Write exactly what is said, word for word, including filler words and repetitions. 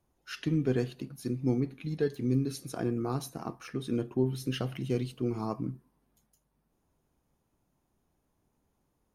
Stimmberechtigt sind nur Mitglieder, die mindestens einen Master-Abschluss in naturwissenschaftlicher Richtung haben.